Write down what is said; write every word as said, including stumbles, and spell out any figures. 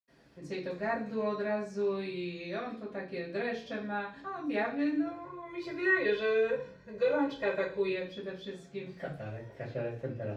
Więc jej to gardło od razu i on to takie dreszcze ma. A objawy, no mi się wydaje, że gorączka atakuje przede wszystkim. Katarek, kaszelek, temperatura.